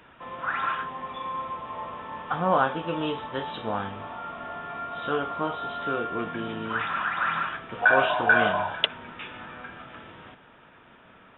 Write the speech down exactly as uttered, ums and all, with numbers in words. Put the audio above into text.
Oh, I think it means this one. So the closest to it would be the Force to Win.